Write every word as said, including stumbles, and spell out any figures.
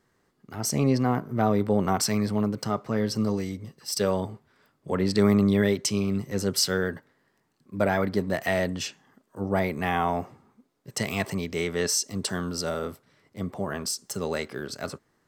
Not saying he's not valuable, not saying he's one of the top players in the league. Still, what he's doing in year eighteen is absurd. But I would give the edge right now to Anthony Davis in terms of importance to the Lakers. As a,